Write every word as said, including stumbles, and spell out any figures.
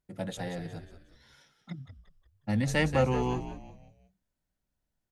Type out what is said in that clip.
daripada saya gitu. Nah ini saya baru